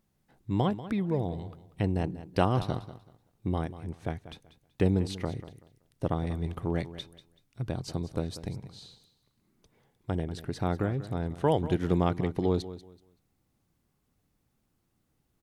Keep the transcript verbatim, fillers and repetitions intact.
might be wrong, and that data might in fact demonstrate that I am incorrect about some of those things. My name is Chris Hargraves. I am from Digital Marketing for Lawyers.